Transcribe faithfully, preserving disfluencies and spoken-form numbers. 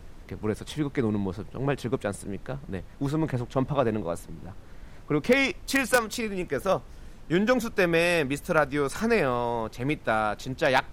이렇게 물에서 즐겁게 노는 모습 정말 즐겁지 않습니까? 네, 웃음은 계속 전파가 되는 것 같습니다. 그리고 케이 칠삼칠이 님께서 윤정수 때문에 미스터 라디오 사네요. 재밌다. 진짜 약